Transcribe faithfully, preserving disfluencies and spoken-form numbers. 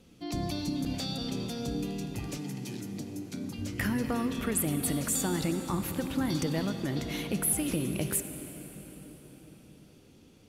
Cobalt presents an exciting off-the-plan development exceeding expectations.